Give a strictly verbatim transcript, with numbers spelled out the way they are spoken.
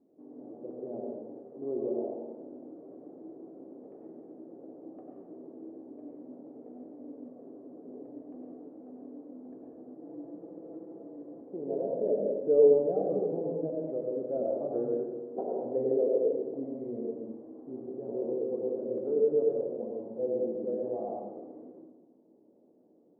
Now that's it. So now the tone temperature is about one hundred, and maybe it'll squeeze in, squeeze it down a little bit more. So be very careful with this one. It's maybe very hot.